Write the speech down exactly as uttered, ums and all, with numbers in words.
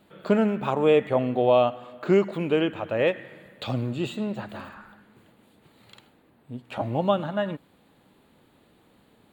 그는 바로의 병거와 그 군대를 바다에 던지신 자다. 이 경험한 하나님.